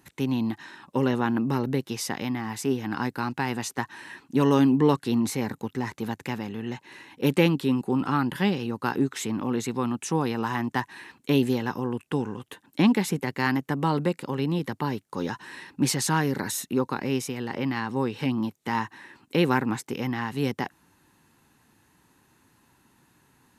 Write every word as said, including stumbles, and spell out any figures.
Martinin olevan Balbekissa enää siihen aikaan päivästä, jolloin Blokin serkut lähtivät kävelylle, etenkin kun André, joka yksin olisi voinut suojella häntä, ei vielä ollut tullut. Enkä sitäkään, että Balbec oli niitä paikkoja, missä sairas, joka ei siellä enää voi hengittää, ei varmasti enää vietä